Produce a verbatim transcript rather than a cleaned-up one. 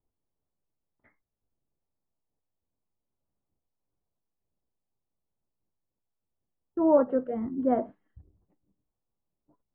To हो चुके हैं, यस।